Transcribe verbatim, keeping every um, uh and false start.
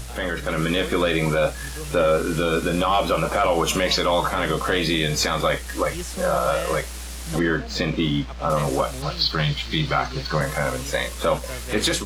Fingers kind of manipulating the, the the the knobs on the pedal, which makes it all kind of go crazy and sounds like like uh, like weird synthy, I don't know what, what strange feedback. It's going kind of insane. So it's just